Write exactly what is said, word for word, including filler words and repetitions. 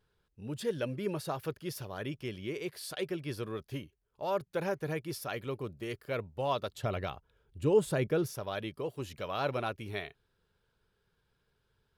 مجھے لمبی مسافت کی سواری کے لیے ایک سائیکل کی ضرورت تھی اور طرح طرح کی سائیکلوں کو دیکھ کر بہت اچھا لگا جو سائیکل سواری کو خوشگوار بناتی ہیں۔